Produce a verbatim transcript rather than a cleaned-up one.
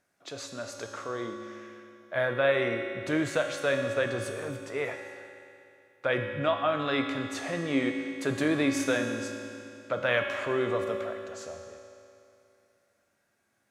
righteousness decree. Uh, they do such things, they deserve death. They not only continue to do these things, but they approve of the practice of them.